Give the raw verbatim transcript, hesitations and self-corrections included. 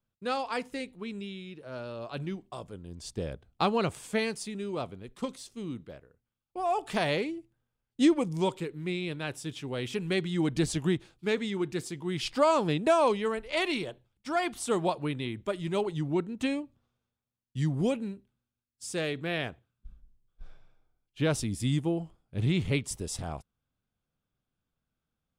No, I think we need uh, a new oven instead. I want a fancy new oven that cooks food better. Well, okay. You would look at me in that situation. Maybe you would disagree. Maybe you would disagree strongly. No, you're an idiot. Drapes are what we need. But you know what you wouldn't do? You wouldn't say, man, Jesse's evil and he hates this house.